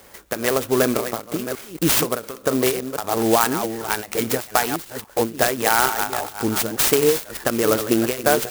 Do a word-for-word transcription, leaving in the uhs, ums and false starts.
també les volem repartir i sobretot també avaluant en aquells espais on hi ha els punts d'accés, també les guinguetes,